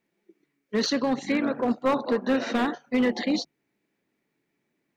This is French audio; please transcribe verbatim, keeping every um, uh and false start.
Le second film comporte deux fins, une triste